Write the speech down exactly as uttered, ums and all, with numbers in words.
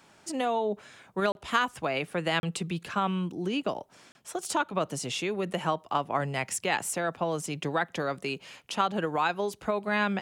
There's no real pathway for them to become legal. So let's talk about this issue with the help of our next guest. Sarah Pohl is the director of the Childhood Arrivals Program